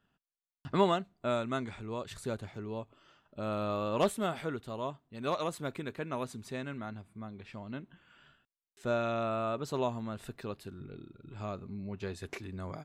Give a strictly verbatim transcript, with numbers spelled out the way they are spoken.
عموما المانجا حلوه، شخصياتها حلوه، رسمها حلو ترى، يعني رسمها كنا كنا رسم سينن مع انها في مانجا شونن. فبس اللهم فكره هذا مو جايزت لي نوعا